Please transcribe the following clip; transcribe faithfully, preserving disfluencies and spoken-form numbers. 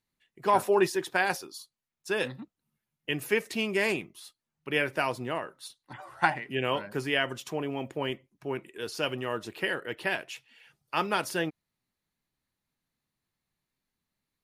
He caught forty-six passes. That's it. Mm-hmm. In fifteen games, but he had one thousand yards. Right. You know, because right. he averaged twenty-one point seven yards a, car- a catch. I'm not saying